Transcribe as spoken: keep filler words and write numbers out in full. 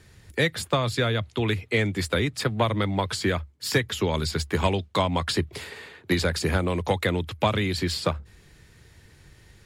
ekstaasia ja tuli entistä itsevarmemmaksi ja seksuaalisesti halukkaammaksi. Lisäksi hän on kokenut Pariisissa